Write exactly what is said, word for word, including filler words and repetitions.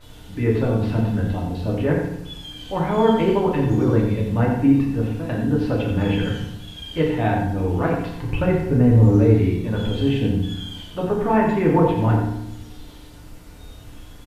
be its own sentiment on the subject, or however able and willing it might be to defend such a measure, it had no right to place the name of a lady in a position the propriety of which might